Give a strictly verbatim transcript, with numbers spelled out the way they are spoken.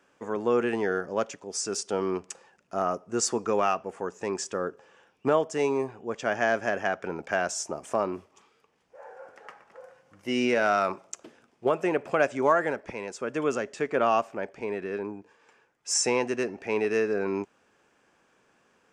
overloaded in your electrical system, uh, this will go out before things start melting, which I have had happen in the past. It's not fun. The uh, one thing to point out, if you are going to paint it, so what I did was I took it off and I painted it and sanded it and painted it, and